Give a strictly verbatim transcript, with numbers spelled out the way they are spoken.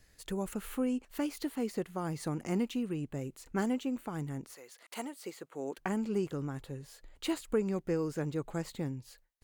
to offer free face-to-face advice on energy rebates, managing finances, tenancy support and legal matters. Just bring your bills and your questions.